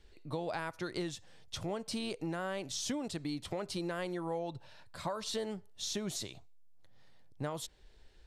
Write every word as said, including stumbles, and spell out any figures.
go after is twenty-nine, soon to be twenty-nine year old Carson Soucy. Now,